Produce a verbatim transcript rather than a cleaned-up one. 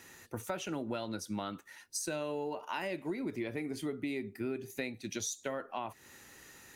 Professional Wellness Month. So I agree with you. I think this would be a good thing to just start off